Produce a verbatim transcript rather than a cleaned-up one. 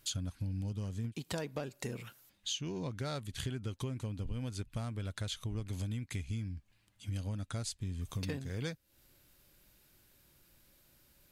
שאנחנו מאוד אוהבים. איתי בלטר. שהוא אגב התחיל את דרכו, אם כבר מדברים על זה פעם, בלהקה שקראו לה גוונים כהים, עם ירון הכספי וכל כן. מיני כאלה.